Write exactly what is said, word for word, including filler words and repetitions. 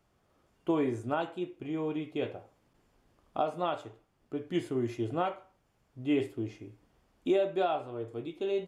то есть знаки приоритета, а значит предписывающий знак действующий и обязывает водителей